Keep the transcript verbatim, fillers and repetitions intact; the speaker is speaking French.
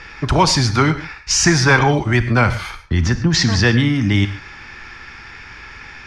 trois six deux, six zéro huit neuf. Et dites-nous si vous aimiez les